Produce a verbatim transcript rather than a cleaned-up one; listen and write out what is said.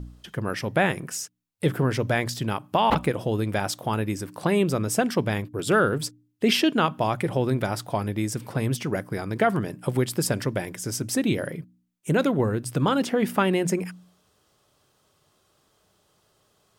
to commercial banks. If commercial banks do not balk at holding vast quantities of claims on the central bank reserves, they should not balk at holding vast quantities of claims directly on the government, of which the central bank is a subsidiary. In other words, the monetary financing